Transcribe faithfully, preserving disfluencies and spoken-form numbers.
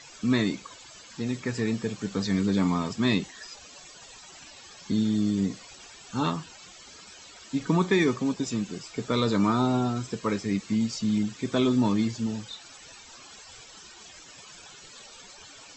médico, tiene que hacer interpretaciones de llamadas médicas. Y... Ah, ¿y cómo te ha ido? ¿Cómo te sientes? ¿Qué tal las llamadas? ¿Te parece difícil? ¿Qué tal los modismos?